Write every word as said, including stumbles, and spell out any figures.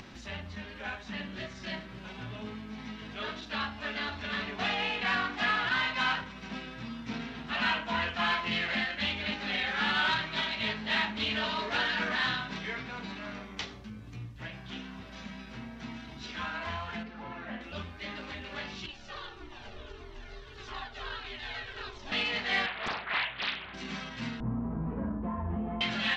Set two drops and listen. Don't stop for nothing on your way downtown. I got I got a forty-five here and making it clear. I'm gonna get that mean old running around. Here comes Frankie. She got out in the corner and looked in the window and she saw saw Johnny there. Waiting there.